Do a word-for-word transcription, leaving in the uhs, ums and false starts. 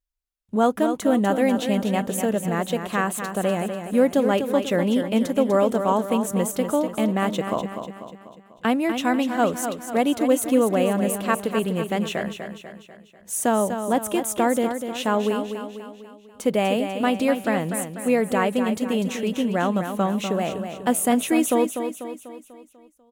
Welcome, Welcome to another to enchanting episode of Magic Cast dot A I, your delightful journey into the world of all things mystical and magical. I'm your charming host, ready to whisk you away on this captivating adventure. So, let's get started, shall we? Today, my dear friends, we are diving into the intriguing realm of Feng Shui, a centuries-old